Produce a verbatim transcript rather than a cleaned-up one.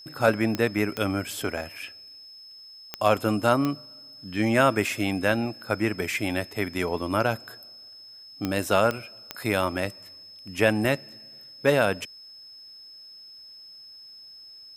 kalbinde bir ömür sürer. Ardından dünya beşiğinden kabir beşiğine tevdi olunarak, mezar, kıyamet, cennet veya